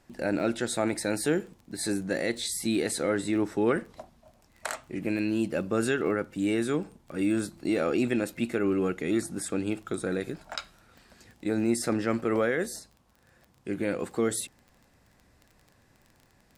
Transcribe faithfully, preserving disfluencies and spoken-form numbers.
an ultrasonic sensor. This is the H C S R zero four. You're gonna need a buzzer or a piezo. I used, yeah, even a speaker will work. I used this one here because I like it. You'll need some jumper wires. You're gonna, of course,